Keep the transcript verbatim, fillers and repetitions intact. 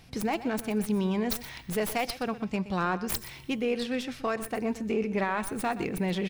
né, que nós temos em Minas, dezessete foram contemplados, e deles Juiz de Fora está dentro dele, graças a Deus, né? Juiz